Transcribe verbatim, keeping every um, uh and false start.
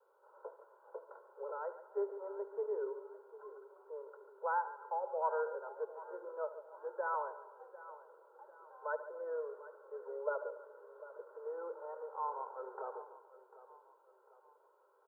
When I sit in the canoe in flat, calm water and I'm just sitting up, good balance, my canoe is level. The canoe and the ama are level.